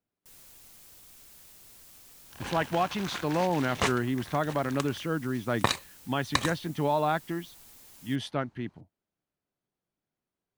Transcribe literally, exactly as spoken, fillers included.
It's like watching Stallone after he was talking about another surgery. He's like, my suggestion to all actors, use stunt people.